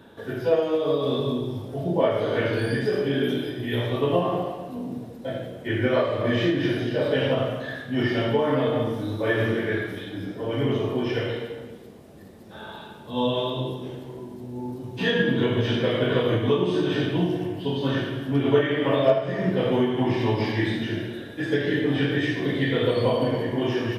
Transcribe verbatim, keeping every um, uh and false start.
Це покупается, конечно, рецепт и автодома, и для разных вещей. Сейчас, конечно, не очень актуально, из-за поездок, из-за коронавируса, прочее. Кемпингов, значит, как таковых, белорусы, значит, ну, собственно, значит, мы говорим про один, который точно уже есть, значит, есть какие-то, значит, еще какие-то там попытки и прочее.